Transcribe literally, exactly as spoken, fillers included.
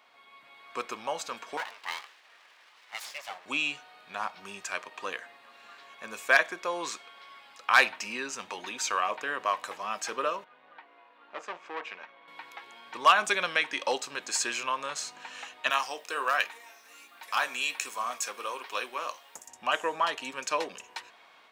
But the most important thing is he's a we, not me type of player. And the fact that those ideas and beliefs are out there about Kayvon Thibodeaux, that's unfortunate. The Lions are going to make the ultimate decision on this, and I hope they're right. I need Kayvon Thibodeaux to play well. Micro Mike even told me,